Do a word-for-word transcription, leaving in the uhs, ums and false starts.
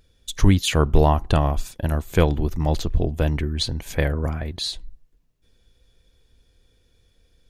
Streets are blocked off and are filled with multiple vendors and fair rides.